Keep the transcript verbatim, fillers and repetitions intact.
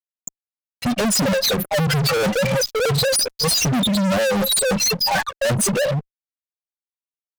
The incidence of uncontrolled anaspergillus distributed in males starts to attack once again.